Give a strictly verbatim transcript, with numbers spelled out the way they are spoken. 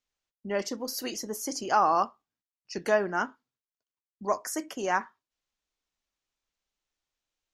Notable sweets of the city are Trigona, Roccasecca.